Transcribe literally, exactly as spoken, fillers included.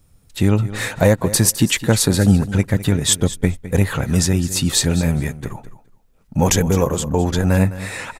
a jako cestička se za ním klikatily stopy, rychle mizející v silném větru. Moře bylo rozbouřené